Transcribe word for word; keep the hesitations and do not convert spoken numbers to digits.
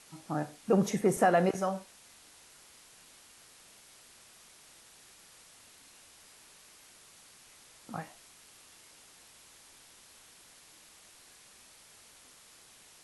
Ouais. Donc tu fais ça à la maison? Ouais.